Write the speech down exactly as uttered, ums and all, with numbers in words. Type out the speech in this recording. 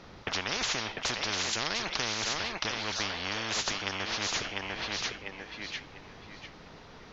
imagination to design things that will be used in the future, in the future, in the future.